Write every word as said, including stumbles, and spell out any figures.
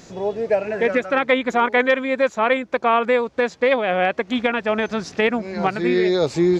ਵਿਰੋਧ ਵੀ ਕਰ ਰਹੇ ਨੇ ਤੇ ਜਿਸ ਤਰ੍ਹਾਂ ਕਈ ਕਿਸਾਨ ਕਹਿੰਦੇ ਨੇ ਵੀ ਇਹਦੇ ਸਾਰੇ ਇੰਤਕਾਲ ਦੇ ਉੱਤੇ ਸਟੇ ਹੋਇਆ ਹੋਇਆ ਤੇ ਕੀ ਕਹਿਣਾ ਚਾਹੁੰਦੇ ਹੋ ਤੁਸੀਂ ਸਟੇ ਨੂੰ ਮੰਨਦੇ ਹੋ? ਅਸੀਂ